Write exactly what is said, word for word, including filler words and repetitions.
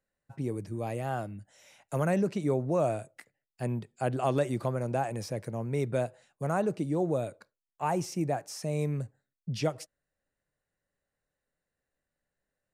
happier with who I am. And when I look at your work, and I'd, I'll let you comment on that in a second on me, but when I look at your work, I see that same juxtaposition